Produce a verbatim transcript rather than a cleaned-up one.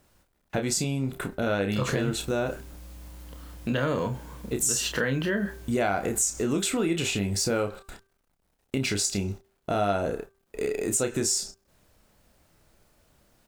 Have you seen uh, any okay. trailers for that? No. It's The Stranger? Yeah, it's it looks really interesting. So interesting. Uh, it's like this